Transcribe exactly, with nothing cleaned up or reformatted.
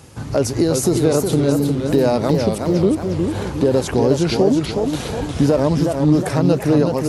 Als erstes wäre zu nennen der Rammschutzbügel, der das Gehäuse schont. Dieser Rammschutzbügel kann natürlich auch als